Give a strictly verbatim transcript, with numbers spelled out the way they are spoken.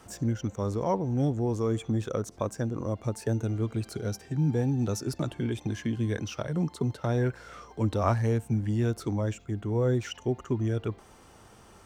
medizinischen Versorgung, ne? Wo soll ich mich als Patientin oder Patient denn wirklich zuerst hinwenden? Das ist natürlich eine schwierige Entscheidung zum Teil und da helfen wir zum Beispiel durch strukturierte